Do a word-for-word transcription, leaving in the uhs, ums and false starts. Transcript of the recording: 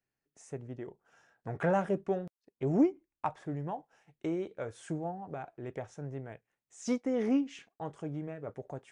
cette vidéo? Donc la réponse est oui, absolument. Et euh, souvent, bah, les personnes disent, mais si tu es riche, entre guillemets, bah, pourquoi tu